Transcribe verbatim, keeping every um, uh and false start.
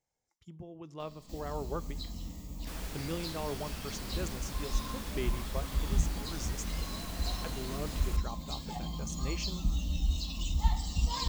People would love a four-hour work week. The million-dollar one-person business feels clickbaity, but it is irresistible. I'd love to get dropped off at that destination.